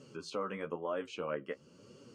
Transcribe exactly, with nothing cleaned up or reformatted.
the starting of the live show, I get